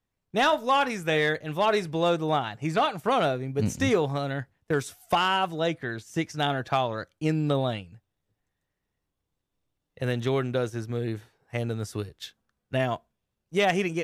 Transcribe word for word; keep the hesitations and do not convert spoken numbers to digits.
Now Vladdy's there, and Vladdy's below the line. He's not in front of him, but Mm-mm. still, Hunter, there's five Lakers, six nine or taller, in the lane. And then Jordan does his move, handing the switch. Now, yeah, he didn't